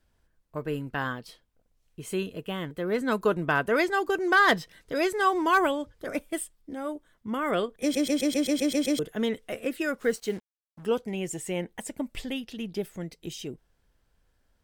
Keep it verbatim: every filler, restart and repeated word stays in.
or being bad. You see, again, there is no good and bad. There is no good and bad. There is no moral. There is no moral. I mean, if you're a Christian, gluttony is a sin. That's a completely different issue.